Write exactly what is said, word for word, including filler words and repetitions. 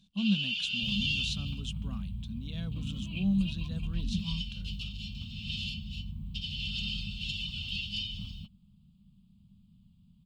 On the next morning the sun was bright and the air was as warm as it ever is in October.